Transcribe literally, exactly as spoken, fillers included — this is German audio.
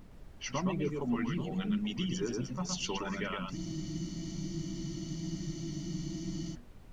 Schwammige Formulierungen wie diese sind fast schon eine Garantie.